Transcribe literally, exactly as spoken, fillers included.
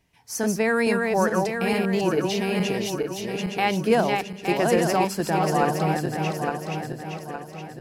some very important and needed changes, and guilt, because it has also done a lot of damage.